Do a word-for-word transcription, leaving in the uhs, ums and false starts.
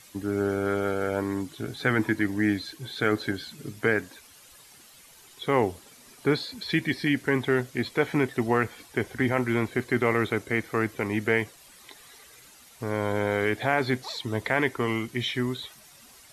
uh, and seventy degrees Celsius bed. So this C T C printer is definitely worth the three hundred fifty dollars I paid for it on eBay. Uh, it has its mechanical issues,